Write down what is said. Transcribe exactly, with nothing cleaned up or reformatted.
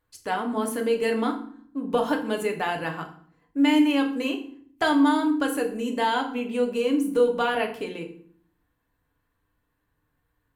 گزشتہ موسم گرما بہت مزیدار رہا۔ میں نے اپنے تمام پسندیدہ ویڈیو گیمز دوبارہ کھیلے۔